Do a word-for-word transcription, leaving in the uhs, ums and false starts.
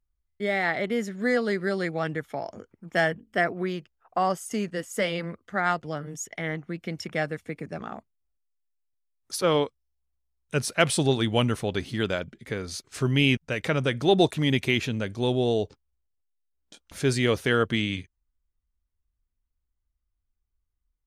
Yeah, it is really, really wonderful that that we all see the same problems and we can together figure them out. So that's absolutely wonderful to hear that, because for me, that kind of that global communication, that global physiotherapy